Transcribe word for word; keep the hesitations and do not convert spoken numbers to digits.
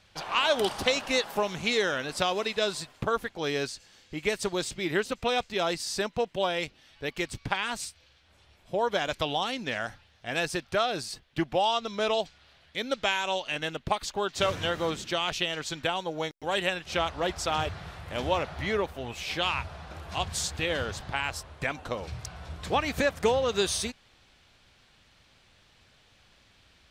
I will take it from here, and it's how what he does perfectly is he gets it with speed. Here's the play up the ice, simple play that gets past Horvat at the line there, and as it does, Dubois in the middle, in the battle, and then the puck squirts out, and there goes Josh Anderson down the wing, right-handed shot, right side, and what a beautiful shot upstairs past Demko. twenty-fifth goal of the season.